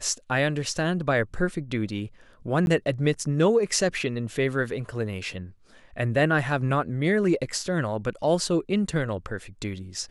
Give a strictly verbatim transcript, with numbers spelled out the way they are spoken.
I understand by a perfect duty, one that admits no exception in favor of inclination, and then I have not merely external but also internal perfect duties,